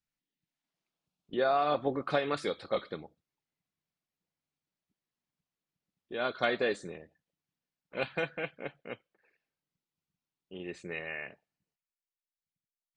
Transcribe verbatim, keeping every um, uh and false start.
いやー、僕買いますよ、高くても。いやー、買いたいですね。いいですね。